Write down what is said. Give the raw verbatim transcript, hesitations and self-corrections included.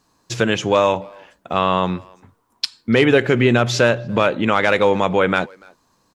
finished well. Um, maybe there could be an upset, but you know I got to go with my boy Matt.